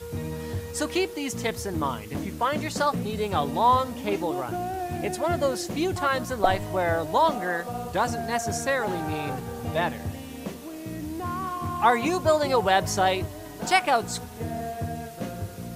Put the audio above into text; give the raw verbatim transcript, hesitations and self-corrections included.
So keep these tips in mind if you find yourself needing a long cable run. It's one of those few times in life where longer doesn't necessarily mean better. Are you building a website? Check out